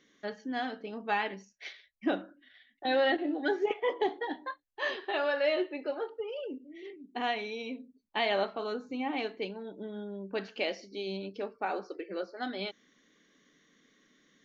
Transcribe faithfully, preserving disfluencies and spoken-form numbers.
Assim, não, eu tenho vários. Aí eu olhei assim, como assim? Aí eu olhei assim, como assim? Aí, aí ela falou assim, ah, eu tenho um, um podcast de, que eu falo sobre relacionamento.